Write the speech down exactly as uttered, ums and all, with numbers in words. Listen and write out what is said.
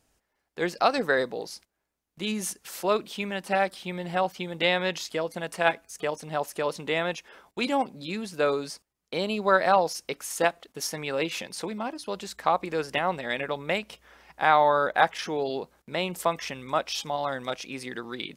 There's other variables. These float human attack, human health, human damage, skeleton attack, skeleton health, skeleton damage. We don't use those anywhere else except the simulation. So we might as well just copy those down there, and it'll make our actual main function much smaller and much easier to read.